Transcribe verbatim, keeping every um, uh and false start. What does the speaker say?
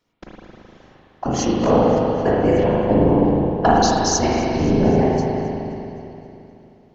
El sulfur de pedra comú ha d'estar sec i llibertat.